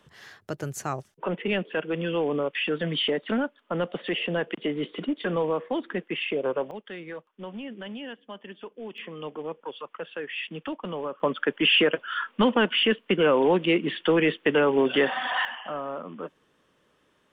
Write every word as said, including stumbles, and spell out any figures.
потенциал. Конференция организована вообще замечательно. Она посвящена пятидесятилетию Новоафонской пещеры, работа ее. Но в ней, на ней рассматривается очень много вопросов, касающихся не только Новоафонской пещеры, но вообще спелеология, история спелеологии.